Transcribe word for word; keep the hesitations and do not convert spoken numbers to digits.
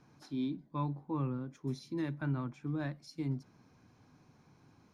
即包括了除西奈半岛之外现今